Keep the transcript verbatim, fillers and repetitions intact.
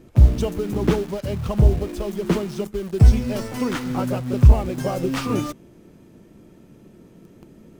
Jump in the Rover and come over, tell your friends, jump in the G S three. I got the chronic by the tree.